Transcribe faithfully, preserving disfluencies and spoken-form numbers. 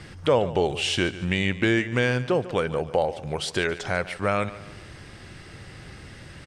Don't bullshit me, big man. Don't play no Baltimore stereotypes round